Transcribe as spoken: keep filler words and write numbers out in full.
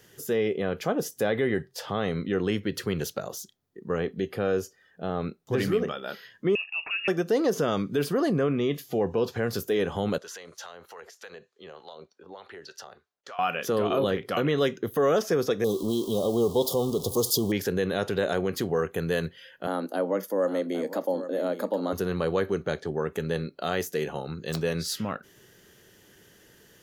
say, you know, try to stagger your time, your leave between the spouse, right? Because um, what do you really, mean by that? I mean, like the thing is, um, there's really no need for both parents to stay at home at the same time for extended, you know, long, long periods of time. Got it. So got, okay, like, got I mean, like for us, it was like we, you know, we were both home the first two weeks, and then after that, I went to work, and then um, I worked for maybe I a couple, maybe a couple of months, and then my wife went back to work, and then I stayed home, and then smart.